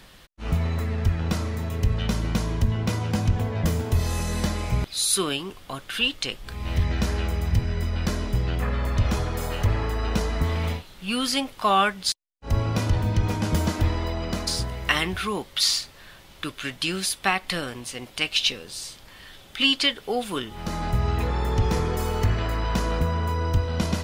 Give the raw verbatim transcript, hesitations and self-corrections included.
Sowing or tree tick. Using cords and ropes to produce patterns and textures. Pleated oval.